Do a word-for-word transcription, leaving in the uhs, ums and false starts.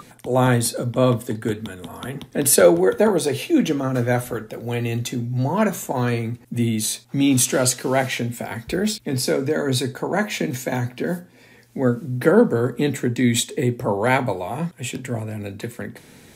lies above the Goodman line. And so we're, there was a huge amount of effort that went into modifying these mean stress correction factors. And so there is a correction factor where Gerber introduced a parabola. I should draw that in a different